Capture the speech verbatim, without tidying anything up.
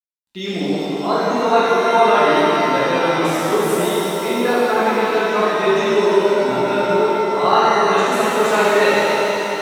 Team ಅದ್ಭುತವಾಗಿ football ಆಡಿ ಎಲ್ಲರನ್ನೂ ಸೋಲಿಸಿ ಇಂಟರ್ ಕಾಂಟಿನೆಂಟಲ್ ಕಪ್ ಗೆದ್ದಿದ್ದು ನಮಗಂತೂ ಆನಂದದಷ್ಟು ಸಂತೋಷ ಆಗಿದೆ.